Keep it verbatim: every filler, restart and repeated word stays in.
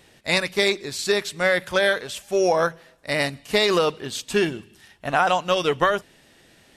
Anna Kate is six, Mary Claire is four, and Caleb is two. And I don't know their birth.